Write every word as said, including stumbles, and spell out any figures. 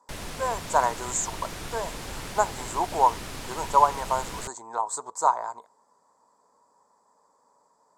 对。再来就是书本。对。那你如果比如说你在外面发生什么事情，你老师不在啊，你